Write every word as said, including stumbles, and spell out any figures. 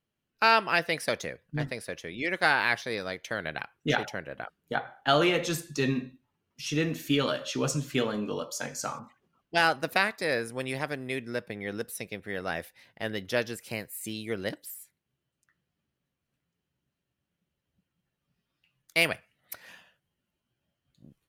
Um, I think so too. Yeah. I think so too. Utica actually like turned it up. Yeah. She turned it up. Yeah. Elliot just didn't, she didn't feel it. She wasn't feeling the lip sync song. Well, the fact is, when you have a nude lip and you're lip syncing for your life and the judges can't see your lips. Anyway.